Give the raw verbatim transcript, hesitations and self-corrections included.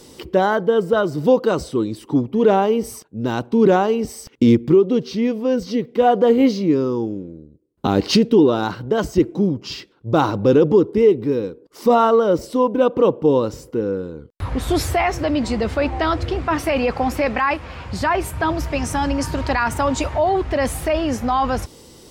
todas as vocações culturais, naturais e produtivas de cada região. A titular da Secult, Bárbara Botega, fala sobre a proposta. O sucesso da medida foi tanto que, em parceria com o Sebrae, já estamos pensando em estruturação de outras seis novas